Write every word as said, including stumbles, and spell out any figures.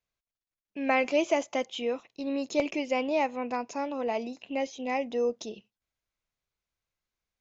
Malgré sa stature, il mit quelques années avant d'atteindre la Ligue nationale de hockey.